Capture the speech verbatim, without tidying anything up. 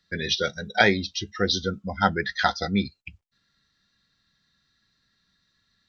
Minister and aide to President Mohammad Khatami.